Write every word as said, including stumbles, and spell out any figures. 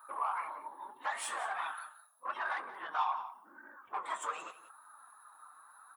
是吧？但是我想让你知道，我之所以